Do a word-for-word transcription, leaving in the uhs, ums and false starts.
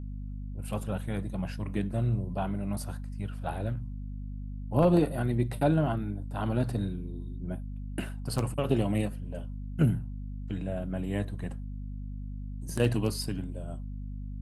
الفترة الأخيرة دي كان مشهور جدا وباع منه نسخ كتير في العالم. وهو بي يعني بيتكلم عن تعاملات الم- التصرفات اليومية في ال- في الماليات وكده، ازاي تبص لل-